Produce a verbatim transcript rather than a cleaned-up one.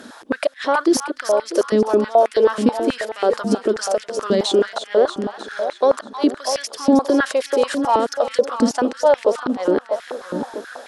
We can hardly suppose that they were more than a fiftieth part of the Protestant population of Ireland, or that they possessed more than a fiftieth part of the Protestant wealth of Ireland.